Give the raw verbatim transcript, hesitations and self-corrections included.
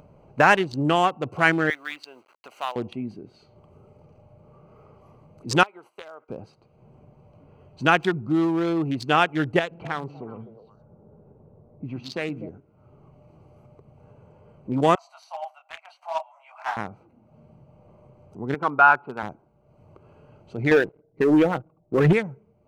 That is not the primary reason to follow Jesus. He's not your therapist. He's not your guru. He's not your debt counselor. He's your Savior. He wants to solve the biggest problem you have. We're going to come back to that. So here, here we are. We're here.